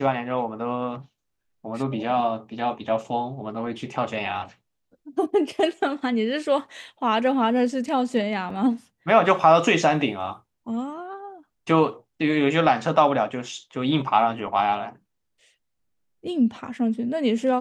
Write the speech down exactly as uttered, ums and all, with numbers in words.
去完年之后，我们都我们都比较比较比较疯，我们都会去跳悬崖。真的吗？你是说滑着滑着是跳悬崖吗？没有，就爬到最山顶啊，啊，就有有些缆车到不了，就是就硬爬上去滑下来。硬爬上去，那你是要